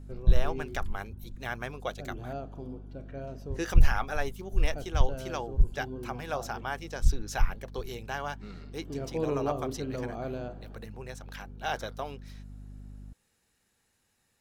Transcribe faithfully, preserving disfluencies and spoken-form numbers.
แล้วมันกลับมาอีกนานไหมมันกว่าจะกลับมาคือคำถามอะไรที่พวกนี้ที่เราที่เราจะทำให้เราสามารถที่จะสื่อสารกับตัวเองได้ว่าเฮ้ยจริงๆแล้วเรารับความเสี่ยงในขนาดไหนเนี่ยประเด็นพวกนี้สำคัญและอาจจะต้อง